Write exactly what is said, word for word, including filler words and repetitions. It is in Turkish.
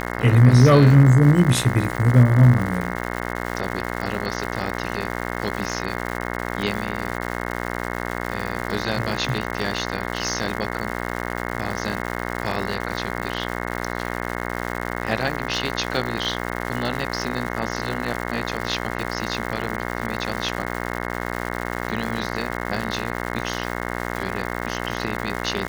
Elimizde Arabası, avucumuzda niye bir şey birikmiyor ben onu anlamıyorum. tabii arabası, tatili, hobisi, yemeği, e, özel başka ihtiyaçlar, kişisel bakım bazen pahalıya kaçabilir. Herhangi bir şey çıkabilir. Bunların hepsinin hazırlığını yapmaya çalışmak, hepsi için para biriktirmeye çalışmak günümüzde bence lüks, böyle üst düzey bir şey